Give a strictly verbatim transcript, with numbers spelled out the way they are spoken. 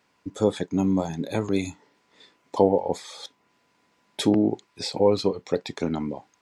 perfect number, and every power of two is also a practical number.